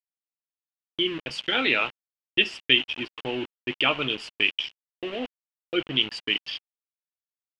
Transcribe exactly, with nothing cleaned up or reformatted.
In Australia, this speech is called the Governor's Speech or Opening Speech.